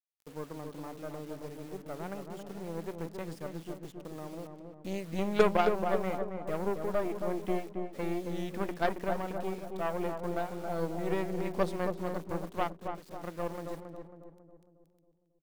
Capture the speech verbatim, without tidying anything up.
Report మనతో మాట్లాడడం జరిగింది. ప్రధానంగా చూసుకుని మేమైతే ప్రత్యేక శ్రద్ధ చూపిస్తున్నాము. ఈ దీనిలో భాగంగానే ఎవరు కూడా ఇటువంటి ఇటువంటి కార్యక్రమాలకి తావలేకుండా మీరే మీకోసమే ప్రభుత్వ సెంట్రల్ గవర్నమెంట్